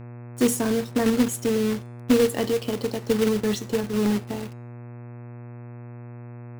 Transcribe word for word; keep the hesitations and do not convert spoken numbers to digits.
The son of Mendenstein, he was educated at the University of Winnipeg.